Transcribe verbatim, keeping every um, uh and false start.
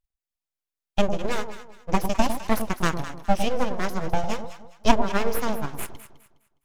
En Guillot decideix rescatar-la, fugint del mas amb ella i amagant-se al bosc.